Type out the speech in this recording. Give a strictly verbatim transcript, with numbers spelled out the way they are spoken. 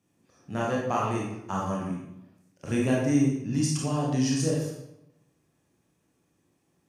n'avait parlé avant lui. Regardez l'histoire de Joseph.